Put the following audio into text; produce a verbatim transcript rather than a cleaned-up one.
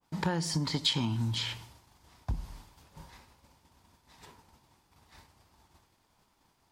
person to change.